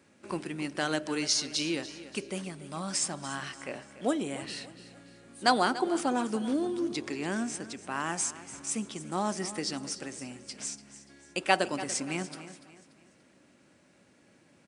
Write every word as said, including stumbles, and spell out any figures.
Cumprimentá-la por este dia que tem a nossa marca, mulher. Não há como falar do mundo, de criança, de paz, sem que nós estejamos presentes. Em cada acontecimento,